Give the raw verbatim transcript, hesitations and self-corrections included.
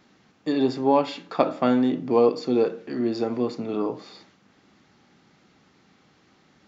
IT is washed cut finely boiled so that IT resembles noodles